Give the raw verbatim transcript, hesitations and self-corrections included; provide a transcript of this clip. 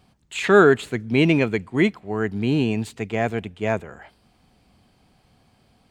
Church, the meaning of the Greek word, means to gather together.